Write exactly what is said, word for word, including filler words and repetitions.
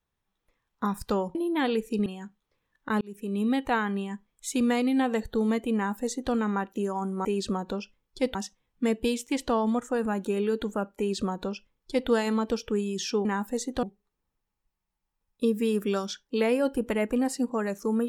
Αυτό δεν είναι αληθινή. Αληθινή μετάνοια σημαίνει να δεχτούμε την άφεση των αμαρτιών βαπτίσματος και μας με πίστη στο όμορφο Ευαγγέλιο του βαπτίσματος και του αίματος του Ιησού, την άφεση των... Η βίβλος λέει ότι πρέπει να συγχωρεθούμε